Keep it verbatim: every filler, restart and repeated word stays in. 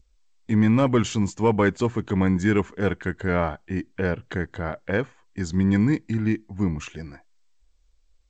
Имена большинства бойцов и командиров эр ка ка а и эр ка ка эф изменены или вымышлены.